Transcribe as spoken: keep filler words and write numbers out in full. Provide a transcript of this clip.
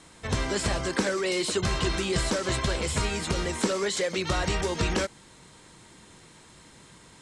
Let's have the courage so we can be a service, planting seeds when they flourish. Everybody will be nervous.